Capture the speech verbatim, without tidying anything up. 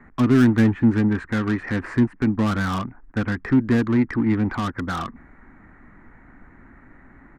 Other inventions and discoveries have since been brought out that are too deadly to even talk about.